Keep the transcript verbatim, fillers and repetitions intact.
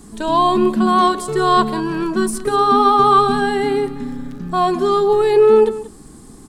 Storm clouds darken the sky, and the wind